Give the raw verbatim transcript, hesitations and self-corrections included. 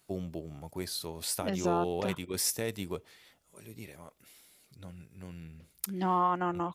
boom boom, questo stadio Esatto. etico-estetico. Voglio dire, ma non, non- No, no, non- no,